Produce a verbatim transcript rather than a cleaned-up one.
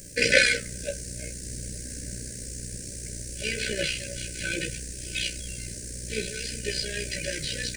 Answer the shelf found it. It wasn't designed to digest